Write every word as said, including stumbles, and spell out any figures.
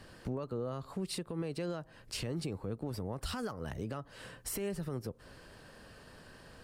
播个搿个夫妻国美节个前景回顾辰光太长了，伊讲三十分钟。